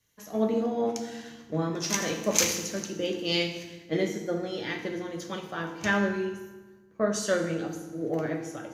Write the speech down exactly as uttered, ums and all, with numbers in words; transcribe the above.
Aldi haul. Well, I'm gonna try to incorporate some turkey bacon, and this is the Lean Active. It's only twenty-five calories per serving of or every slice.